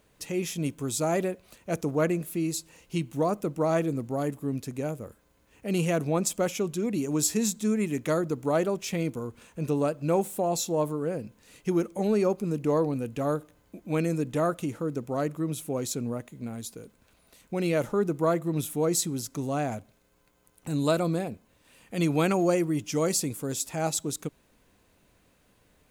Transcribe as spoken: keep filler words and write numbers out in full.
He presided at the wedding feast. He brought the bride and the bridegroom together. And he had one special duty. It was his duty to guard the bridal chamber and to let no false lover in. He would only open the door when the dark, when in the dark he heard the bridegroom's voice and recognized it. When he had heard the bridegroom's voice, he was glad and let him in. And he went away rejoicing, for his task was completed.